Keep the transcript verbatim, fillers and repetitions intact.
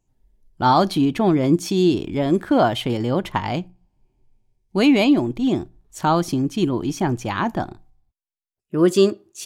老举众人妻，人客水流柴。惟袁永定操行记录一项甲等。如今